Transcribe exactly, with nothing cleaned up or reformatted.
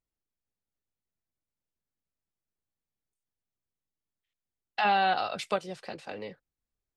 Äh, sportlich auf keinen Fall, nee.